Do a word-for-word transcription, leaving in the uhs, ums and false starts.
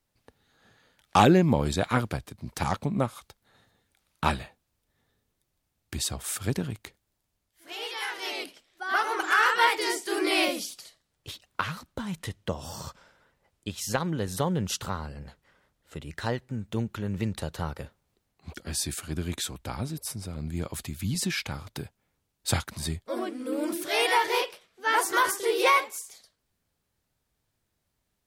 Alle Mäuse arbeiteten Tag und Nacht. Alle. Bis auf Frederik. Frederik, warum arbeitest du nicht? Ich arbeite doch. Ich sammle Sonnenstrahlen für die kalten, dunklen Wintertage. Und als sie Frederik so dasitzen sahen, wie er auf die Wiese starrte, sagten sie: Und nun, Frederik, was machst du jetzt?